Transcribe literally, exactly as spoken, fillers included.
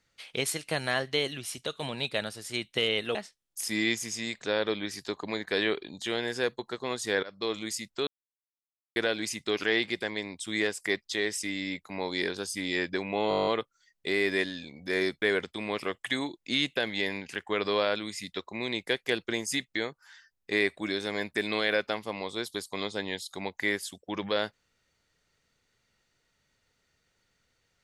Es el canal de Luisito Comunica, no sé si te lo... Sí, sí, sí, claro, Luisito Comunica. Yo, yo en esa época conocía a dos Luisitos, que era Luisito Rey, que también subía sketches y como videos así de, de humor, eh, del, de Prever Rock Crew, y también recuerdo a Luisito Comunica, que al principio, eh, curiosamente, él no era tan famoso, después con los años como que su curva